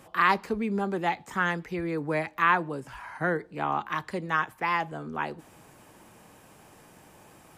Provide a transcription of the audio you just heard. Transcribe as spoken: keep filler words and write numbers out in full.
I could remember that time period where I was hurt, y'all. I could not fathom, like,